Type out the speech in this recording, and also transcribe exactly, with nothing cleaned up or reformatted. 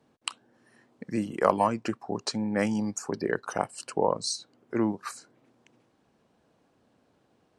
The Allied reporting name for the aircraft was "Ruth".